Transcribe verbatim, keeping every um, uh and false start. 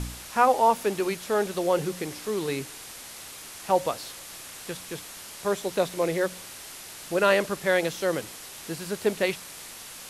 How often do we turn to the one who can truly help us? Just, just personal testimony here. When I am preparing a sermon, this is a temptation.